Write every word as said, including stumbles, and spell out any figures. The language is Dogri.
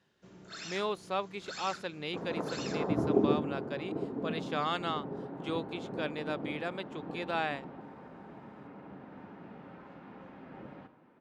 में ओह् सब किश हासल नेईं करी सकने दी संभावना करी परेशान आं। जो किश करने दा बीड़ा में चुक्के दा ऐ।